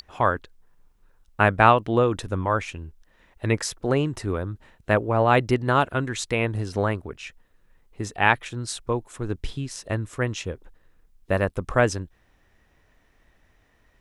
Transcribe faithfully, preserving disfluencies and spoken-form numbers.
heart. I bowed low to the Martian and explained to him that while I did not understand his language, his actions spoke for the peace and friendship that at the present